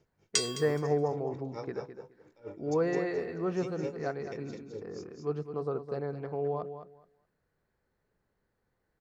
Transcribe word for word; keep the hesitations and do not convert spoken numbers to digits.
زي ما هو موجود كده. والوجهة يعني وجهة النظر الثانية ان هو